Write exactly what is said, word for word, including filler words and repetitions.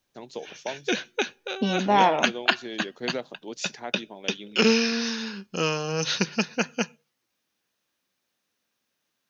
想走的方向。明白了。这东西也可以在很多其他地方来应用。呃